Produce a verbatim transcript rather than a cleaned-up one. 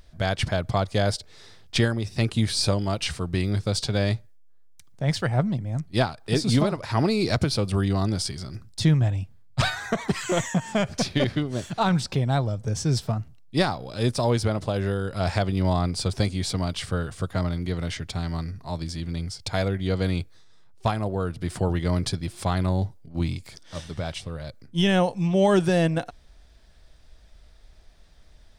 Batchpad Podcast. Jeremy, thank you so much for being with us today. Thanks for having me, man. Yeah. It, you had, how many episodes were you on this season? Too many. Too many. I'm just kidding. I love this. This is fun. Yeah. It's always been a pleasure uh, having you on. So thank you so much for, for coming and giving us your time on all these evenings. Tyler, do you have any final words before we go into the final week of The Bachelorette? You know, more than